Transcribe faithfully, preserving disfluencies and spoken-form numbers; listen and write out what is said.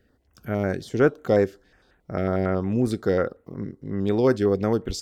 Сюжет кайф, музыка, мелодия у одного персонажа